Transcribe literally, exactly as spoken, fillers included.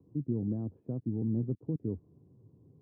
Keep your mouth shut, you will never put your